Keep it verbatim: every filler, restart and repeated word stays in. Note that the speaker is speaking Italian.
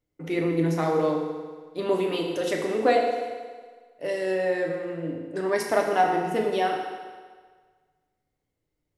colpire un dinosauro in movimento. Cioè, comunque, ehm, non ho mai sparato un'arma in vita mia.